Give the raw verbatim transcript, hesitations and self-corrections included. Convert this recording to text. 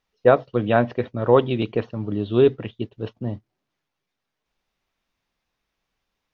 Свят слов'янських народів, яке символізує прихід весни.